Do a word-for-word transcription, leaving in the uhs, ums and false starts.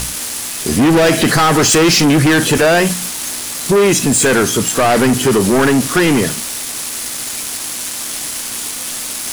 If you like the conversation you hear today, please consider subscribing to the Warning Premium.